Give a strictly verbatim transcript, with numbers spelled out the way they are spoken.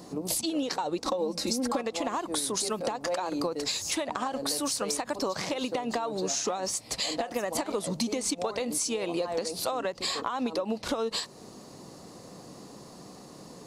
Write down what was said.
წინ იყავით ყოველთვის თქვენ და ჩვენ არ გვსურს რომ დაგკარგოთ ჩვენ არ გვსურს რომ საქართველოს ხელიდან გაუშვას რადგანაც საქართველოს უდიდესი პოტენციალი აქვს და სწორედ ამიტომ უფრო